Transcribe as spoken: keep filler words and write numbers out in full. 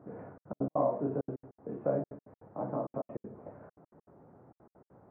And the pastor says, it's safe, I can't touch it.